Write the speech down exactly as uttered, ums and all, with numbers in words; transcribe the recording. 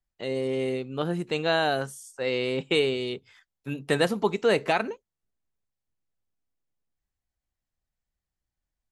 Eh, no sé si tengas... eh, ¿tendrás un poquito de carne?